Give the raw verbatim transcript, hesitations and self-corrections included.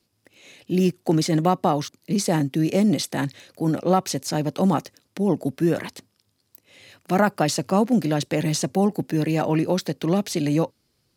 Liikkumisen vapaus lisääntyi ennestään, kun lapset saivat omat polkupyörät. Varakkaissa kaupunkilaisperheissä polkupyöriä oli ostettu lapsille jo